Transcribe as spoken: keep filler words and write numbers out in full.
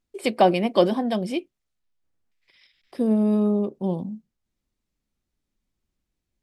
집 가긴 했거든, 한정식. 그, 어.